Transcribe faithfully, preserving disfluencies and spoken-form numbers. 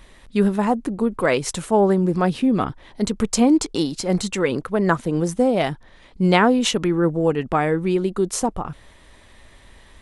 You have had the good grace to fall in with my humour, and to pretend to eat and to drink when nothing was there. Now you shall be rewarded by a really good supper.